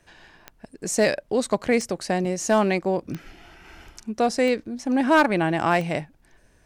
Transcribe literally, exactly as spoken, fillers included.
se usko Kristukseen, niin se on niin kuin tosi semmoinen harvinainen aihe